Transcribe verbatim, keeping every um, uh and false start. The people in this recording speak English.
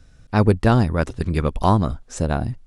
I would die rather than give up Alma, said I.